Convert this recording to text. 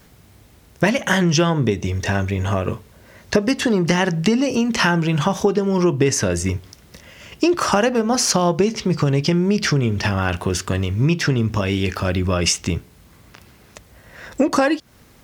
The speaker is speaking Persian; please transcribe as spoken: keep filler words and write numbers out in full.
ولی انجام بدیم تمرین ها رو تا بتونیم در دل این تمرین ها خودمون رو بسازیم. این کاره به ما ثابت میکنه که میتونیم تمرکز کنیم، میتونیم پای یه کاری وایستیم. اون کاری